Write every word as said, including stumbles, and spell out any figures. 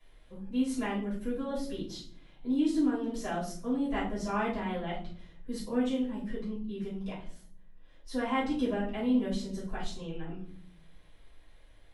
These men were frugal of speech, and used among themselves only that bizarre dialect whose origin I couldn't even guess, so I had to give up any notions of questioning them.